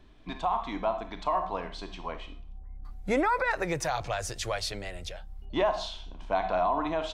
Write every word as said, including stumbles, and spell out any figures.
to talk to you about the guitar player situation. You know about the guitar player situation, manager? Yes. In fact, I already have